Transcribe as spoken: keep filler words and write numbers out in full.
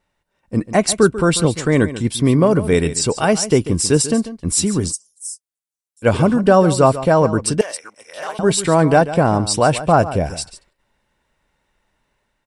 An expert personal trainer keeps me motivated, so I stay consistent and see results. Get one hundred dollars off Caliber today at caliber strong dot com slash podcast.